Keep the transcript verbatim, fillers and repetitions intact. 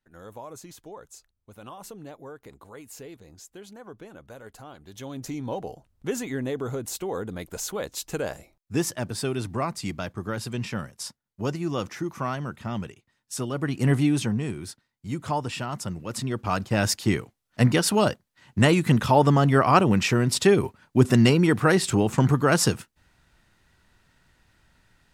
partner of Odyssey Sports. With an awesome network and great savings, there's never been a better time to join T-Mobile. Visit your neighborhood store to make the switch today. This episode is brought to you by Progressive Insurance. Whether you love true crime or comedy, celebrity interviews or news, you call the shots on what's in your podcast queue. And guess what? Now you can call them on your auto insurance too with the Name Your Price tool from Progressive.